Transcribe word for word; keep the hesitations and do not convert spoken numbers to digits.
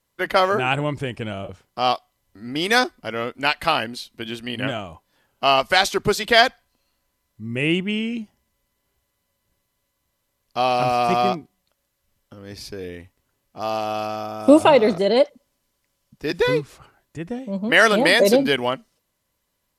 the cover? Not who I'm thinking of. Uh, Mina? I don't know. Not Kimes, but just Mina. No. Uh, Faster Pussycat? Maybe. Uh, I'm thinking. Let me see. Uh, Foo Fighters did it. Did they? Did they? Mm-hmm. Marilyn yeah, Manson they did. did one.